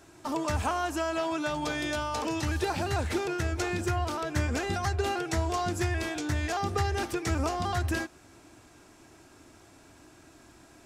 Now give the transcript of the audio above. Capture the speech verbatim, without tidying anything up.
هو حاز الأولوية ورجح له كل ميزان في عدل الموازين.